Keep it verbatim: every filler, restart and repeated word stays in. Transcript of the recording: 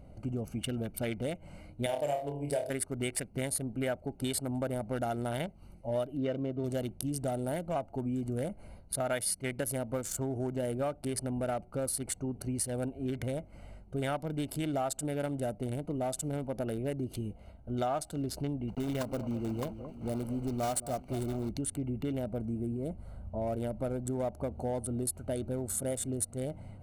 की जो official website है। यहाँ पर आप लोग भी जाकर इसको देख सकते हैं। सिंपली आपको केस नंबर यहाँ पर डालना है और ईयर में दो हज़ार इक्कीस डालना है, तो आपको भी ये जो है सारा स्टेटस यहाँ पर शो हो जाएगा। केस नंबर आपका six to three seven eight है। तो यहाँ पर देखिए लास्ट में अगर हम जाते हैं तो लास्ट में हमें पता लगेगा, देखिए लास्ट लिसनिंग डिटेल यहाँ पर दी गई है, यानी कि जो लास्ट आपकी हियरिंग हुई थी उसकी डिटेल यहाँ पर दी गई है। और यहाँ पर जो आपका कॉज लिस्ट टाइप है वो फ्रेश लिस्ट है।